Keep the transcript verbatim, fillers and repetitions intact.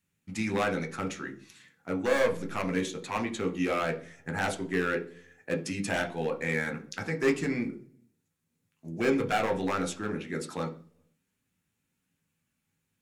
D line in the country. I love the combination of Tommy Togiai and Haskell Garrett at D tackle, and I think they can win the battle of the line of scrimmage against Clemson.